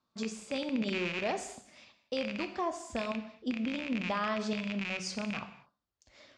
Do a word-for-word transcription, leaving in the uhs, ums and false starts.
de Sem Neuras, Educação e Blindagem Emocional.